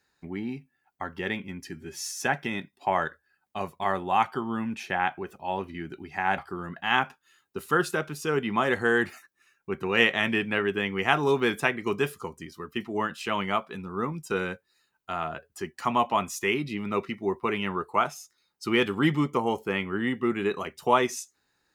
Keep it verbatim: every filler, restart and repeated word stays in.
We are getting into the second part of our locker room chat with all of you that we had locker room app. The first episode you might have heard with the way it ended and everything, we had a little bit of technical difficulties where people weren't showing up in the room to uh, to come up on stage, even though people were putting in requests. So we had to reboot the whole thing. We rebooted it like twice.